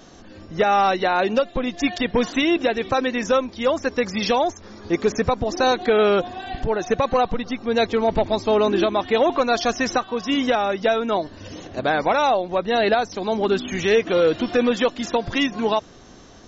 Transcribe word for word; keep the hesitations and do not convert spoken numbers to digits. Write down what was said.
Il y a, il y a une autre politique qui est possible, il y a des femmes et des hommes qui ont cette exigence et que c'est pas pour ça que pour la, c'est pas pour la politique menée actuellement par François Hollande et Jean-Marc Ayrault qu'on a chassé Sarkozy il y a, il y a un an. Eh ben voilà, on voit bien hélas sur nombre de sujets que toutes les mesures qui sont prises nous rappellent